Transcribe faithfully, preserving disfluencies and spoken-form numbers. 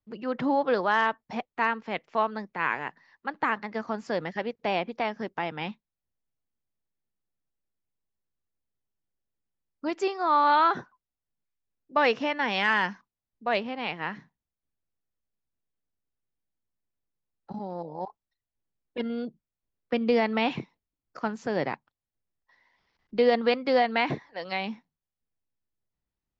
YouTube หรือว่าแพลตามแพลตฟอร์มต่างๆอ่ะมันต่างกันกับคอนเสิร์ตไหมคะพี่แต่พี่แต่เคยไปไหมเฮ้ยจริงเหรอบ่อยแค่ไหนอ่ะบ่อยแค่ไหนคะโอ้โหเป็นเป็นเดือนไหมคอนเสิร์ตอ่ะเดือนเว้นเดือนไหมหรือไง